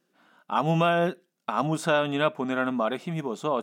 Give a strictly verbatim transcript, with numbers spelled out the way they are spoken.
아무 말, 아무 사연이나 보내라는 말에 힘입어서